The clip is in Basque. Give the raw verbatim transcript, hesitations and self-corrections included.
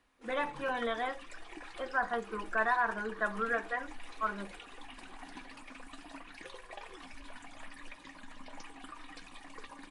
Berak zioen legez, ez bazaitu garagardo bisa bururatzen ordez.